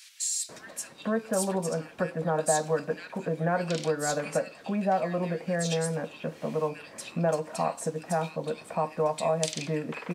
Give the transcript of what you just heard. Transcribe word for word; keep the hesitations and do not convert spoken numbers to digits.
spritz a little bit, spritz is not a bad word, but it's not a good word rather, but squeeze out a little bit here and there, and that's just a little metal top to the tassel that's popped off. All I have to do is